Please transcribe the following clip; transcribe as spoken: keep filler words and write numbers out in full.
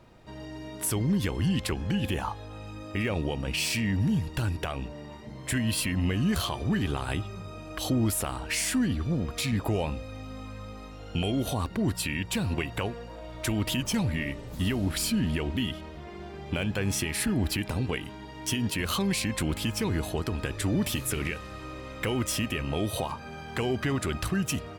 总有一种力量，让我们使命担当，追寻美好未来，铺洒税务之光，谋划布局站位高，主题教育有序有力。南丹县税务局党委坚决夯实主题教育活动的主体责任，高起点谋划，高标准推进，